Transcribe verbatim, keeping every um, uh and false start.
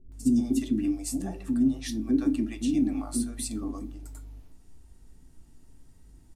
Нетерпимость стали в конечном итоге причиной массовой психологии.